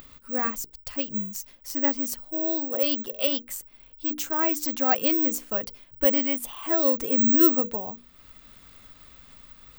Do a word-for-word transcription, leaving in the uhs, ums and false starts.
grasp tightens so that his whole leg aches. He tries to draw in his foot, but it is held immovable.